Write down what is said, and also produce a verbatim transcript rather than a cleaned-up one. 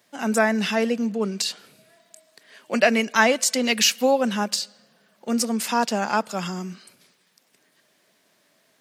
an seinen heiligen Bund und an den Eid, den er geschworen hat, unserem Vater Abraham.